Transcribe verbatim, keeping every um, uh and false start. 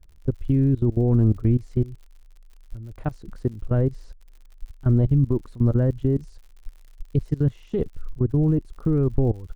The pews are worn and greasy, and the cassocks in place, and the hymn books on the ledges. It is a ship with all its crew aboard,